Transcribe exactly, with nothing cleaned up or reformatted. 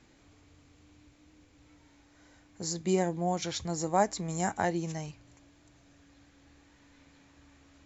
сбер можешь называть меня ариной